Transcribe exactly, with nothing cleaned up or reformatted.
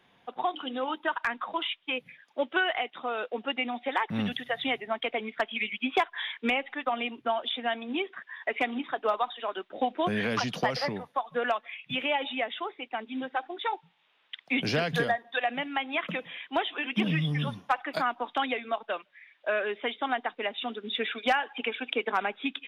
prendre une hauteur, un croche-pied. On peut être, on peut dénoncer l'acte. Mmh. De toute façon, il y a des enquêtes administratives et judiciaires. Mais est-ce que dans les, dans, chez un ministre, est-ce qu'un ministre doit avoir ce genre de propos? Il réagit trop à chaud. Aux forces de l'ordre. Il réagit à chaud, c'est indigne de sa fonction. Jacques. De la, de la même manière que, moi, je veux dire juste une chose, parce que c'est important, il y a eu mort d'homme. Euh, s'agissant de l'interpellation de M. Chouviat, c'est quelque chose qui est dramatique.